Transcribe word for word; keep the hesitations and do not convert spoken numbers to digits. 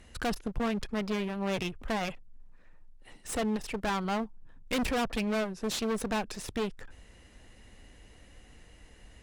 Discuss the point, my dear young lady, pray, said Mister Brownlow, interrupting Rose as she was about to speak.